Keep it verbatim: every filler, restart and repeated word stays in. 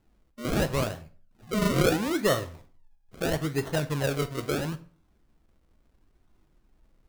Well, boy, where you go? Passing the something over for Ben?